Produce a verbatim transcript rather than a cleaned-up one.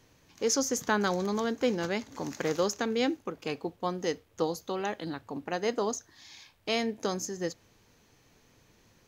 Esos están a uno noventa y nueve. Compré dos también porque hay cupón de dos dólares en la compra de dos. Entonces después